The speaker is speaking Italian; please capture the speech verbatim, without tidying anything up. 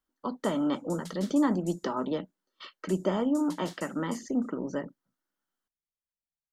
Ottenne una trentina di vittorie, criterium e kermesse incluse.